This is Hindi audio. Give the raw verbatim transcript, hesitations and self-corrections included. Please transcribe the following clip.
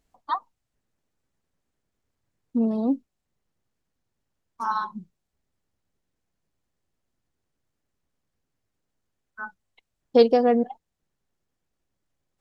हम्म। हाँ। हाँ। फिर क्या करना है?